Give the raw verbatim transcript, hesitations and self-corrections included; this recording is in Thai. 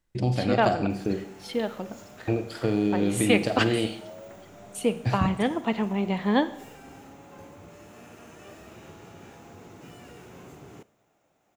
ต้องใส่หน้ากากเชื่อมันคือเชื่อเขาละมันคือไปบินเสี่ยงตายจานี่เสี่ยงตายนั้นเอาไปทำไมเนี่ยฮะ